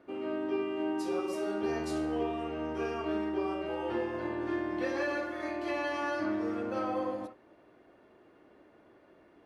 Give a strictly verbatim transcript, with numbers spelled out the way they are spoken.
Tells the next one there'll be one more, and every gambler knows.